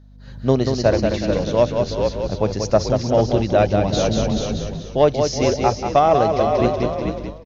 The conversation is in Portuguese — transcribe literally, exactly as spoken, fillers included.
não necessariamente filosóficas, a contestação de uma autoridade no assunto, pode ser a fala de um